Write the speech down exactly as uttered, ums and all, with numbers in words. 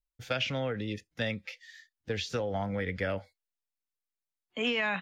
professional, or do you think there's still a long way to go? Yeah,